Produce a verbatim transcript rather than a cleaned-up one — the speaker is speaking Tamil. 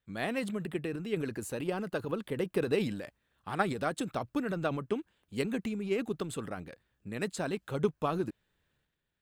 மேனேஜ்மெண்ட் கிட்ட இருந்து எங்களுக்கு சரியான தகவல் கிடைக்கறதே இல்ல, ஆனா ஏதாச்சும் தப்பு நடந்தா மட்டும் எங்க டீமையே குத்தம் சொல்றாங்க, நினைச்சாலே கடுப்பாகுது.